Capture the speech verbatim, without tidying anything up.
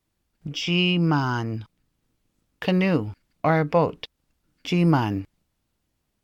Jiman. Canoe or a boat. Jiman.